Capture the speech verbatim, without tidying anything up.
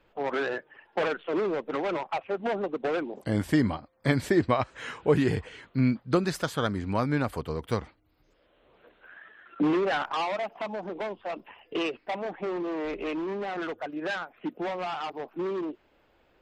por, eh, por el sonido, pero bueno, hacemos lo que podemos. Encima, encima. Oye, ¿dónde estás ahora mismo? Hazme una foto, doctor. Mira, ahora estamos en Gonza, eh, estamos en, en una localidad situada a dos mil